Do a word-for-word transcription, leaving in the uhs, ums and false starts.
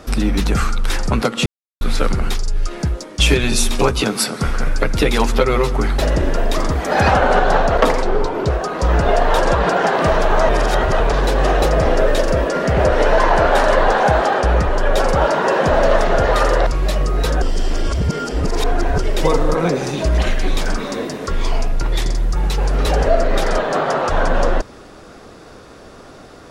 Лебедев. Он так самое, через полотенце подтягивал второй рукой. Паразит.